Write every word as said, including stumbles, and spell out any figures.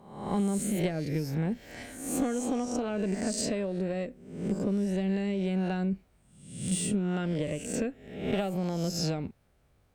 anlamsız geldi gözüme. Sonra son haftalarda birkaç şey oldu ve bu konu üzerine yeniden düşünmem gerekti. Birazdan anlatacağım.